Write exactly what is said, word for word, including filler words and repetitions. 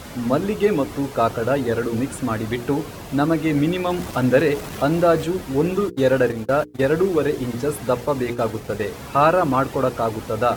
ಮಲ್ಲಿಗೆ ಮತ್ತು ಕಾಕಡ ಎರಡು ಮಿಕ್ಸ್ ಮಾಡಿಬಿಟ್ಟು ನಮಗೆ ಮಿನಿಮಮ್ ಅಂದರೆ ಅಂದಾಜು ಒಂದು ಎರಡರಿಂದ ಎರಡೂವರೆ ಇಂಚಸ್ ದಪ್ಪ ಬೇಕಾಗುತ್ತದೆ. ಹಾರ ಮಾಡ್ಕೊಡಕ್ಕಾಗುತ್ತದಾ